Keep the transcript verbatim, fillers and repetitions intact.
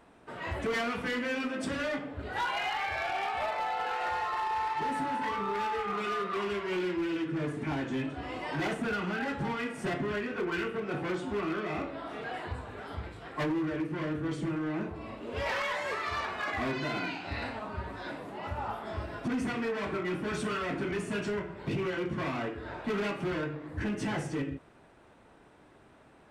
Do we have a favorite on the chair? This was a really, really, really, really, really close pageant. Less than one hundred points separated the winner from the first runner-up. Are we ready for our first runner-up? Okay. Please help me welcome your first runner-up to Miss Central P A Pride. Give it up for contestant